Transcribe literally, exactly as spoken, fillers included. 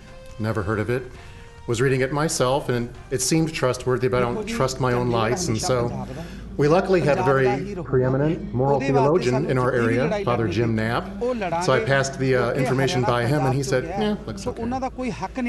Never heard of it. Was reading it myself, and it seemed trustworthy, but I don't trust my own lights, and so we luckily have a very preeminent moral theologian in our area, Father Jim Knapp. So I passed the uh, information by him, and he said, yeah, looks okay.